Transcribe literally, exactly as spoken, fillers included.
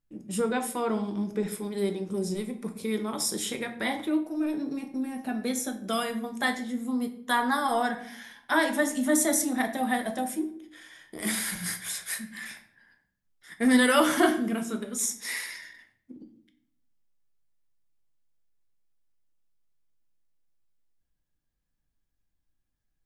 jogar fora um, um perfume dele, inclusive, porque, nossa, chega perto e eu com minha, minha, minha cabeça dói, vontade de vomitar na hora. Ah, e vai, e vai ser assim até o, re- até o fim? Melhorou? Graças a Deus.